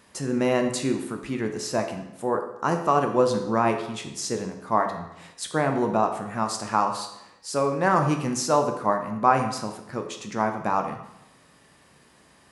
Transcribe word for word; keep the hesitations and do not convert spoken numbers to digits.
To the man, too, for Peter the second, for I thought it wasn't right he should sit in a cart and scramble about from house to house, so now he can sell the cart and buy himself a coach to drive about in.